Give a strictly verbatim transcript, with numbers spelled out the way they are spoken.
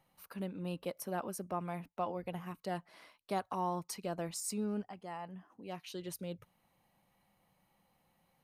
couldn't make it, so that was a bummer, but we're gonna have to get all together soon again. We actually just made